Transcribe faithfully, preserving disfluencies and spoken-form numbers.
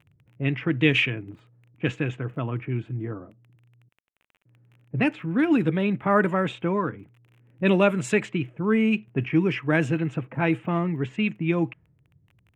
and traditions, just as their fellow Jews in Europe. And that's really the main part of our story. In eleven sixty-three, the Jewish residents of Kaifeng received the okay